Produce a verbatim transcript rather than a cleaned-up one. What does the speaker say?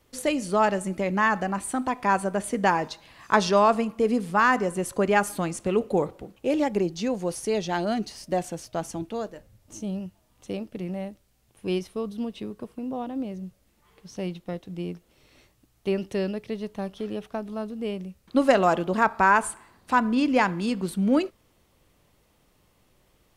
seis horas internada na Santa Casa da cidade. A jovem teve várias escoriações pelo corpo. Ele agrediu você já antes dessa situação toda? Sim, sempre, né? Esse foi um dos motivos que eu fui embora mesmo, que eu saí de perto dele, tentando acreditar que ele ia ficar do lado dele. No velório do rapaz, família e amigos muito